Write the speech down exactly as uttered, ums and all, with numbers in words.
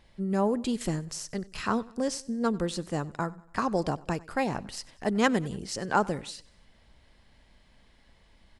No defense, and countless numbers of them are gobbled up by crabs, anemones, and others.